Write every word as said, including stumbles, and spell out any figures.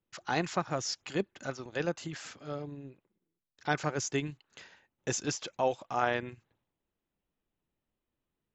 einfacher Skript, also ein relativ ähm, einfaches Ding. Es ist auch ein